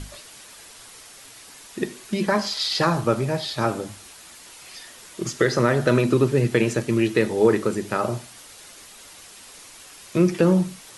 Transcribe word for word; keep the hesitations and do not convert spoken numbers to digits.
Me rachava, me rachava. Os personagens também tudo foi referência a filme de terror e coisa e tal. Então,